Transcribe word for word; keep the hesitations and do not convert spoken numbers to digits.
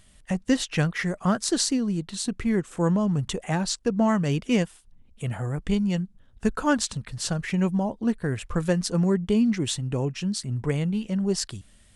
At this juncture, Aunt Cecilia disappeared for a moment to ask the barmaid if, in her opinion, the constant consumption of malt liquors prevents a more dangerous indulgence in brandy and whiskey.